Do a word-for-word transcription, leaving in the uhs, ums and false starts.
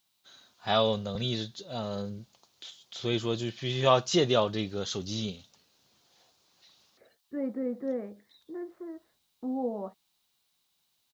还有能力，嗯、呃，所以说就必须要戒掉这个手机瘾。对对对，但是我